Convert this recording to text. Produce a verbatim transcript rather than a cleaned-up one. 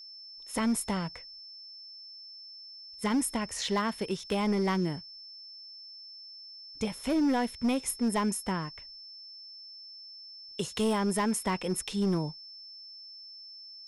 Samstag. Samstags schlafe ich gerne lange. Der Film läuft nächsten Samstag. Ich gehe am Samstag ins Kino.